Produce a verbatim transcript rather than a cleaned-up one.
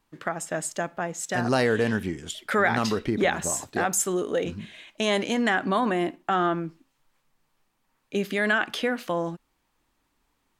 process step by step. And layered interviews. Correct. A number of people yes, involved. Yes, absolutely. Mm-hmm. And in that moment, um, if you're not careful,